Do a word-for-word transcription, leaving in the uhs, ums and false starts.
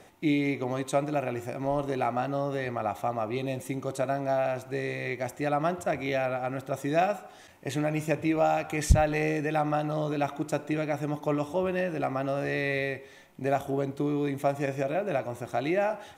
Y como he dicho antes, la realizamos de la mano de Malafama. Vienen cinco charangas de Castilla-La Mancha aquí a, a nuestra ciudad. Es una iniciativa que sale de la mano de la escucha activa que hacemos con los jóvenes, de la mano de, de la Juventud de Infancia de Ciudad Real, de la Concejalía,